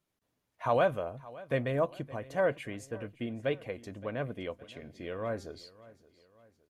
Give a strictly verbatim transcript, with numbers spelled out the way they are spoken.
However, they may occupy territories that have been vacated whenever the opportunity arises.